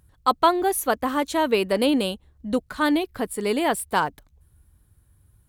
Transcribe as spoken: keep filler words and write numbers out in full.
अपंग स्वतःच्या वेदनेने, दुःखाने खचलेले असतात.